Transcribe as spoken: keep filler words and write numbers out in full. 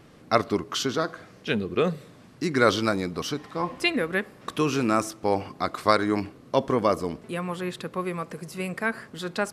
Artur Krzyżak. Dzień dobry. I Grażyna Niedoszytko. Dzień dobry. Którzy nas po akwarium oprowadzą. Ja może jeszcze powiem o tych dźwiękach, że czas